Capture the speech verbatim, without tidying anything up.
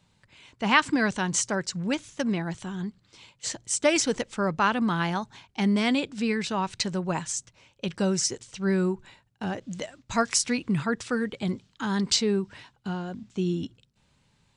The half marathon starts with the marathon, stays with it for about a mile, and then it veers off to the west. It goes through uh, the Park Street in Hartford and onto uh, the